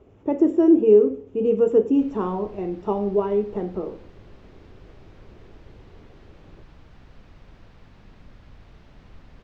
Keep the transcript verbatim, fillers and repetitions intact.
Paterson Hill, University Town and Tong Whye Temple.